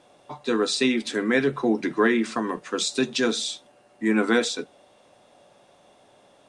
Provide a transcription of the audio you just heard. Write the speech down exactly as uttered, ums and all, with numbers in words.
Doctor received her medical degree from a prestigious university.